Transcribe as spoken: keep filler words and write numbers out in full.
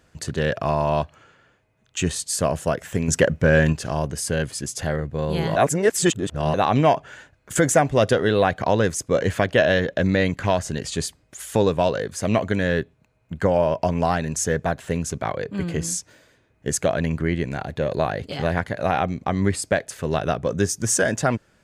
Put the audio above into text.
today, or just sort of like things get burnt, or the service is terrible. Yeah. It's just, I'm not, for example, I don't really like olives, but if I get a, a main course and it's just full of olives, I'm not going to go online and say bad things about it because mm. it's got an ingredient that I don't like. Yeah. Like, I can, like I'm, I'm respectful like that, but there's, there's certain times